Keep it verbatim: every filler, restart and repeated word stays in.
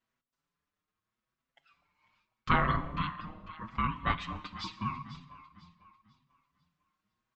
Darren Nick for very much interest.